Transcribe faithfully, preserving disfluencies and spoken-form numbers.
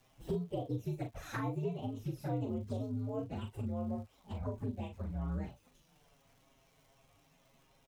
think that it's just a positive, and it's just showing that we're getting more back to normal, and hopefully back to a normal life.